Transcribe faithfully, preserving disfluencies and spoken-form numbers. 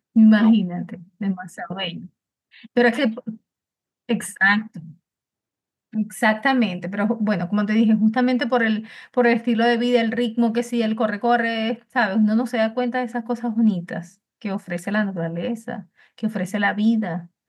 Imagínate, demasiado bello. Pero es que, exacto. Exactamente, pero ju- bueno, como te dije, justamente por el, por el estilo de vida, el ritmo que sí, el corre-corre, ¿sabes? Uno no se da cuenta de esas cosas bonitas que ofrece la naturaleza, que ofrece la vida.